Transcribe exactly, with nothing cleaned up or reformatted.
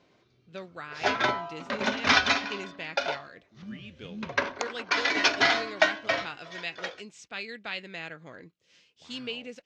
the ride from Disneyland in his backyard. Rebuilding. Or like building, like doing a replica of the Mat, like inspired by the Matterhorn. He wow. made his